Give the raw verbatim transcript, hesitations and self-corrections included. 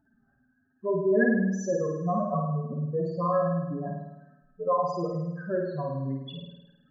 Bulgarians settled not only in Besar and India, but also in the Kherson region.